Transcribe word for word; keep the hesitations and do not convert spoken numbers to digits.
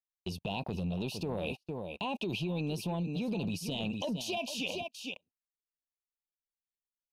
is back with another story. After hearing this one, you're going to be saying, "Objection!"